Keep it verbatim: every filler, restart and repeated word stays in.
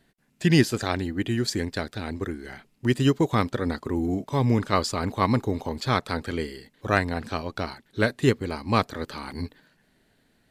ที่นี่สถานีวิทยุเสียงจากทหารเรือวิทยุเพื่อความตระหนักรู้ข้อมูลข่าวสารความมั่นคงของชาติทางทะเลรายงานข่าวอากาศและเทียบเวลามาตรฐาน